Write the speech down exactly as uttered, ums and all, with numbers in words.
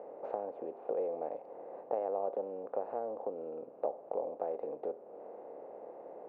สร้างชีวิตตัวเองใหม่แต่รอจนกระทั่งคุณตกลงไปถึงจุด